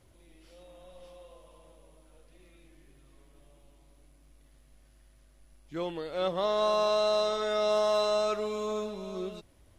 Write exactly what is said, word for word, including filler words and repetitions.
جمعه ها روز